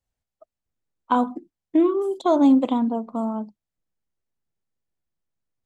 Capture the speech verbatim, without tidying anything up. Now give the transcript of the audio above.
Al- Não tô lembrando agora.